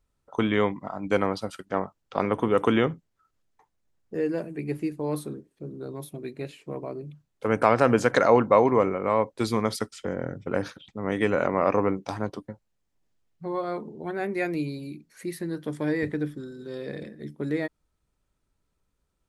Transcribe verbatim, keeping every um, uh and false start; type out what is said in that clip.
كل يوم عندنا مثلا في الجامعة، انتوا عندكم بيبقى كل يوم؟ إيه لا، بيبقى فيه فواصل في النص، ما بيجاش ورا بعضين. طب انت عامة بتذاكر أول بأول، ولا لو بتزنق نفسك في في الآخر لما يجي لما يقرب الامتحانات وكده؟ هو وأنا عندي يعني في سنة رفاهية كده في ال- الكلية.